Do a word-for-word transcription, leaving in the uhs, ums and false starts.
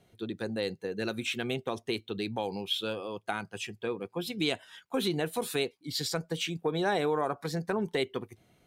dipendente dell'avvicinamento al tetto dei bonus ottanta, cento euro e così via. Così nel forfait i sessantacinquemila euro rappresentano un tetto, perché